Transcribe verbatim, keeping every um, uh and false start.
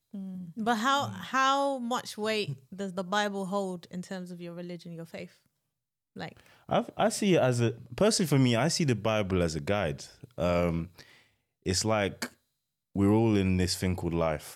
Mm. But how mm. how much weight does the Bible hold in terms of your religion, your faith? Like, I I see it as a personally for me. I see the Bible as a guide. Um, it's like we're all in this thing called life,